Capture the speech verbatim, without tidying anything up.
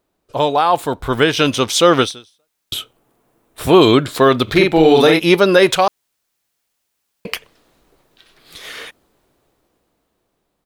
allow for provisions of services, food for the people, people they even they talk.